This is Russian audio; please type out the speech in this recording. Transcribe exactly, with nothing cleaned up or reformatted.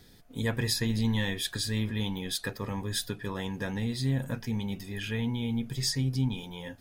Я присоединяюсь к заявлению, с которым выступила Индонезия от имени Движения неприсоединения.